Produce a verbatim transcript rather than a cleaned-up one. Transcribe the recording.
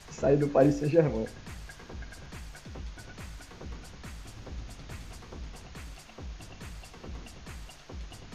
Sair do Paris Saint-Germain.